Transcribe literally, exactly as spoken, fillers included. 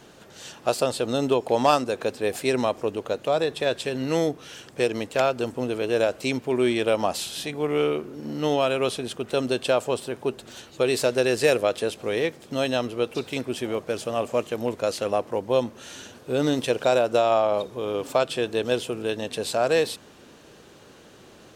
Asta însemnând o comandă către firma producătoare, ceea ce nu permitea din punct de vedere a timpului rămas. Sigur, nu are rost să discutăm de ce a fost trecut pe lista de rezervă acest proiect. Noi ne-am zbătut, inclusiv eu personal, foarte mult ca să-l aprobăm în încercarea de a face demersurile necesare.